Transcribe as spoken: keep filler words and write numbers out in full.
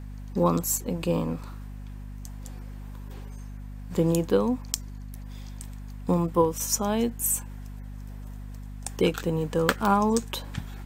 once again the needle on both sides, take the needle out,